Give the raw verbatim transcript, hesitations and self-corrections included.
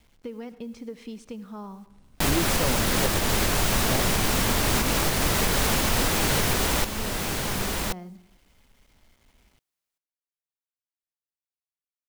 They went into the feasting hall. He was so